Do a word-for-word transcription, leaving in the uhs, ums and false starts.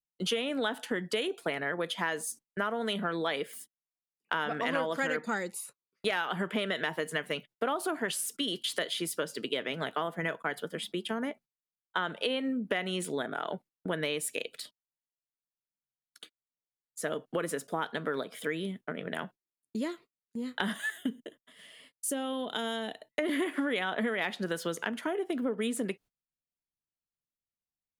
Jane left her day planner, which has not only her life um, all and all of her credit cards. Yeah, her payment methods and everything, but also her speech that she's supposed to be giving, like all of her note cards with her speech on it, um, in Benny's limo when they escaped. So what is this, plot number like three? I don't even know. Yeah, yeah. Uh, so uh, her, rea- her reaction to this was, I'm trying to think of a reason to